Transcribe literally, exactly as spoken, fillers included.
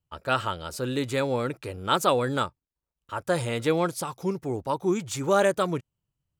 म्हाका हांगासल्लें जेवण केन्नाच आवडना, आतां हें जेवण चाखून पळोवपाकूय जीवार येता म्हज्या.